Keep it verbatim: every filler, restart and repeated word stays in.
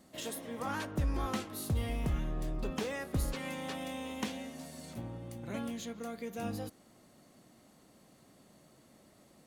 Якщо співатиму пісні, тобі пісні. Раніше прокидався